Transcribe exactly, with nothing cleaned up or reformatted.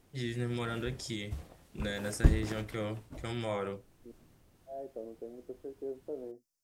Disney morando aqui, né? Nessa região que eu, que eu moro. Ah, então não tenho muita certeza também.